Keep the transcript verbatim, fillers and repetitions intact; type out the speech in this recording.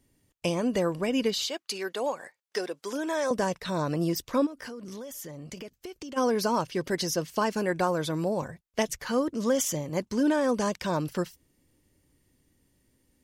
And they're ready to ship to your door. Go to Blue Nile dot com and use promo code LISTEN to get fifty dollars off your purchase of five hundred dollars or more. That's code LISTEN at Blue Nile dot com for